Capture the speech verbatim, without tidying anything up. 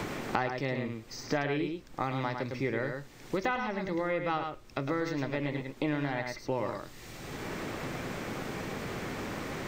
I can study on my computer without having to worry about a version of Internet Explorer.